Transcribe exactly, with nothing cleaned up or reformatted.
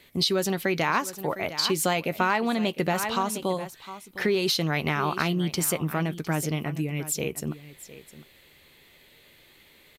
And she wasn't afraid to ask for it. She's like, if I want to make the best possible creation right now, I need to sit in front of the President of the United States. And